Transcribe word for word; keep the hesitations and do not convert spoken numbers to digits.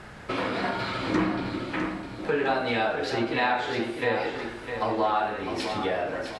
Put it on the other, so you can actually fit a lot of these together.